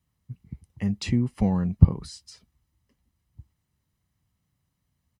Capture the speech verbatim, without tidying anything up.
and two foreign posts.